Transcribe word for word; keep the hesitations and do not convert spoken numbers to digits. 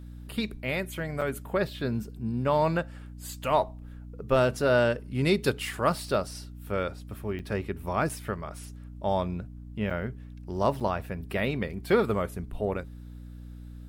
keep answering those questions non-stop. But uh, you need to trust us first before you take advice from us on, you know, love life and gaming. Two of the most important